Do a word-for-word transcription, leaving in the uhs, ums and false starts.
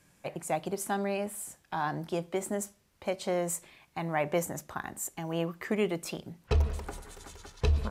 executive summaries, um, give business pitches, and write business plans. And we recruited a team.